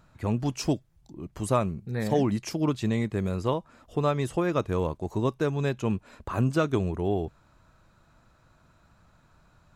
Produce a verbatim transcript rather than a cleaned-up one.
경부 축, 부산, 네. 서울 이 축으로 진행이 되면서 호남이 소외가 되어 왔고 그것 때문에 좀 반작용으로